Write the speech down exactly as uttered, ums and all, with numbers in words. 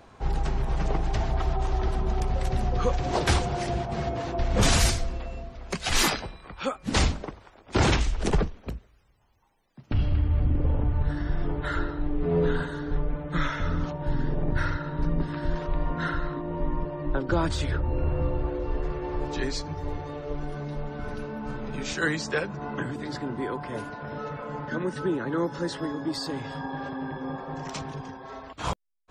I've got you. Jason, you sure he's dead? Everything's gonna be okay. Come with me. I know a place where you'll be safe.